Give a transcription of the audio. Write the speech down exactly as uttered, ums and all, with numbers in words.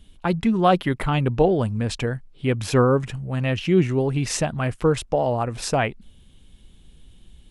"I do like your kind of bowling, mister," he observed when, as usual, he sent my first ball out of sight.